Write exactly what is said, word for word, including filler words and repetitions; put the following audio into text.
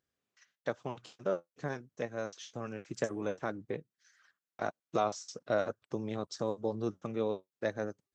একটা ফোন কিনবা, এখানে দেখা যাচ্ছে সব ধরনের ফিচার গুলা থাকবে। আ প্লাস আ তুমি হচ্ছে বন্ধুর সঙ্গেও দেখা যাচ্ছে